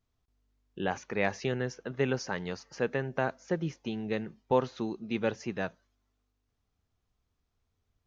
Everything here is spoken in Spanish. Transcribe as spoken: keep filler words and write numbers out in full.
Las creaciones de los años setenta se distinguen por su diversidad.